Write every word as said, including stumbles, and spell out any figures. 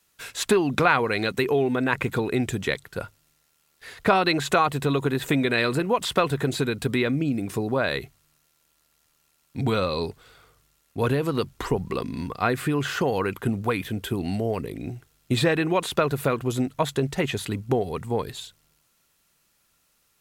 still glowering at the almanacical interjector. Carding started to look at his fingernails in what Spelter considered to be a meaningful way. "Well, whatever the problem, I feel sure it can wait until morning," he said in what Spelter felt was an ostentatiously bored voice.